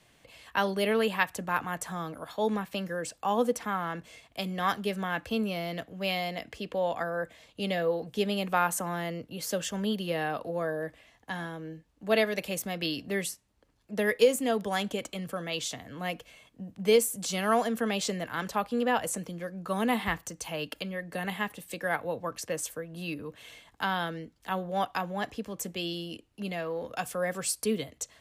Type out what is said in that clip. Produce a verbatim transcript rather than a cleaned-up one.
I literally have to bite my tongue or hold my fingers all the time and not give my opinion when people are, you know, giving advice on social media or um, whatever the case may be. There's There is no blanket information. Like, this general information that I'm talking about is something you're going to have to take, and you're going to have to figure out what works best for you. Um, I want, I want people to be, you know, a forever student